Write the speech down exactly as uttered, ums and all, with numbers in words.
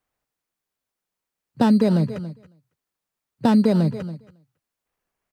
Pandemic. Pandemic.